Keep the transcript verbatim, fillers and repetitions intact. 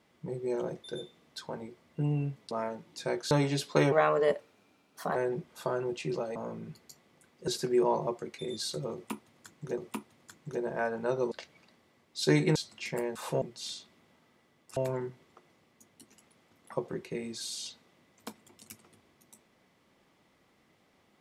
Maybe I like the twenty mm, line text. No, you just play around with it. Find find what you like. Um, it's to be all uppercase, so I'm gonna, I'm gonna add another. So you can transform form uppercase.